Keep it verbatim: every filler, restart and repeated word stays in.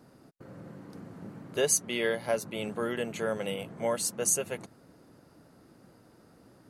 This beer has been brewed in Germany, more specifically